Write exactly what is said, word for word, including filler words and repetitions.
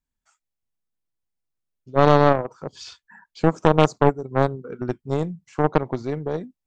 لا لا لا ما تخافش. شفت انا سبايدر مان الاتنين، مش هو كانوا جزئين باين؟